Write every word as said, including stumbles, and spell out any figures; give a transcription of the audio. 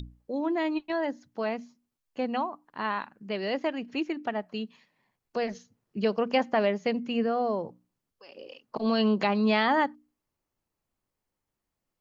un año después, que no, ah, debió de ser difícil para ti, pues yo creo que hasta haber sentido eh, como engañada